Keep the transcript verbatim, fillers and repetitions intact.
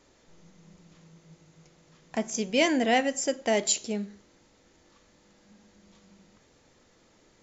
а тебе нравятся тачки